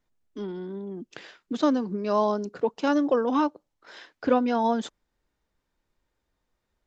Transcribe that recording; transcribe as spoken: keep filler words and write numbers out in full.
음. 우선은 그러면 그렇게 하는 걸로 하고 그러면